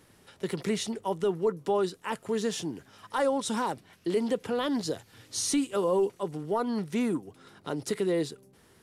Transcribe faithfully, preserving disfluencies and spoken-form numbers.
the completion of the Woodboys acquisition. I also have Linda Palanza, C O O of OneView, and ticker there is